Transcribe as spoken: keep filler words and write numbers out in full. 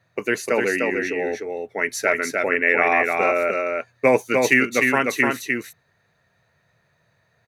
But they're still, but they're their, still usual, their usual zero point seven, zero point eight off the, the both the both two the, the front, the front two. two